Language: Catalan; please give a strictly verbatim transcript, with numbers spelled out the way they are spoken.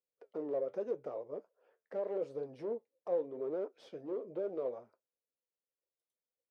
Amb la batalla d'Alba, Carles d'Anjou el nomenà senyor de Nola.